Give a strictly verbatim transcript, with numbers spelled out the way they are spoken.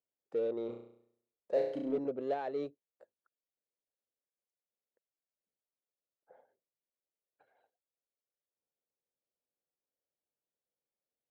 تاني تأكد منه بالله عليك.